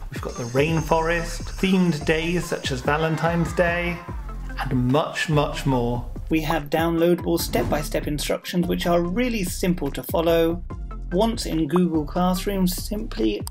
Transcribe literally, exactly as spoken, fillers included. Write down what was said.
We've got the rainforest, themed days such as Valentine's Day, and much, much more. We have downloadable step-by-step instructions which are really simple to follow. Once in Google Classroom, simply